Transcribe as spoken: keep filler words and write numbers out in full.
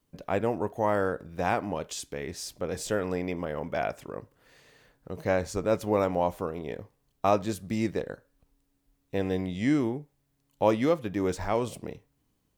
I don't require that much space, but I certainly need my own bathroom. Okay, so that's what I'm offering you. I'll just be there. And then you, all you have to do is house me.